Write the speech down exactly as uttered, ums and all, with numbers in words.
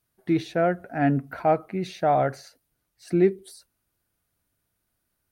T-shirt and khaki shorts sleeves